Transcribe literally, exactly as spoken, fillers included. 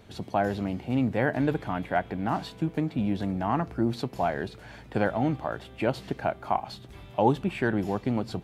Suppliers maintaining their end of the contract and not stooping to using non-approved suppliers to their own parts just to cut costs. Always be sure to be working with suppliers